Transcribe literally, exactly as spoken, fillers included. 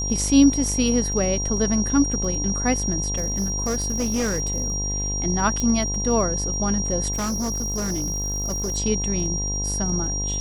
He seemed to see his way to living comfortably in Christminster in the course of a year or two, and knocking at the doors of one of those strongholds of learning of which he had dreamed so much.